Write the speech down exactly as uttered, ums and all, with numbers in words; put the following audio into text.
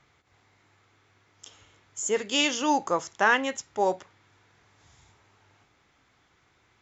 сергей жуков танец поп